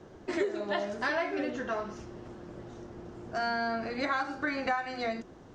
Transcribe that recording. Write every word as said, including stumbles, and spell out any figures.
I like miniature dogs. Um, if your house is burning down and you're